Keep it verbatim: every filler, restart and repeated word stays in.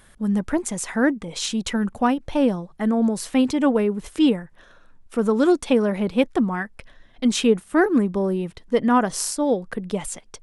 When the princess heard this, she turned quite pale and almost fainted away with fear, for the little tailor had hit the mark, and she had firmly believed that not a soul could guess it.